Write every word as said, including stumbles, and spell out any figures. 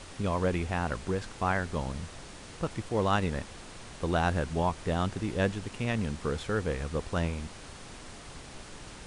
He already had a brisk fire going, but before lighting it, the lad had walked down to the edge of the canyon for a survey of the plain.